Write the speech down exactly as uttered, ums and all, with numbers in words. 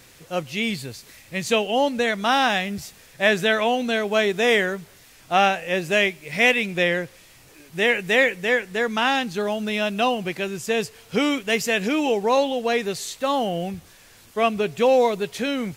of Jesus. And so on their minds, as they're on their way there, uh, as they heading there, their their their their minds are on the unknown, because it says, "Who?" They said, "Who will roll away the stone from the door of the tomb